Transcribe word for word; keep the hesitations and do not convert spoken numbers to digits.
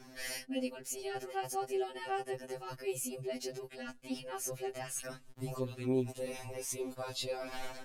Medicul psihiatru Rațotilor ne arată câteva căi simple ce duc la tihna sufletească. Dincolo de minte, găsim pacea